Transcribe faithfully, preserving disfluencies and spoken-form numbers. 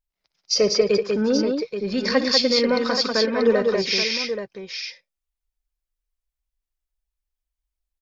Cette ethnie vit traditionnellement principalement de la pêche.